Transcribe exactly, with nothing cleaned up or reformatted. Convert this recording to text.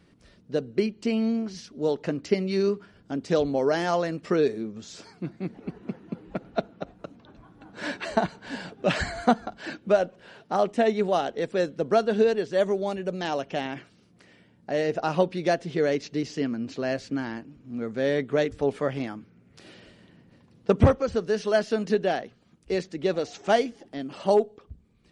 The beatings will continue until morale improves. but, but I'll tell you what, if it, the Brotherhood has ever wanted a Malachi, if, I hope you got to hear H D Simmons last night. We're very grateful for him. The purpose of this lesson today is to give us faith and hope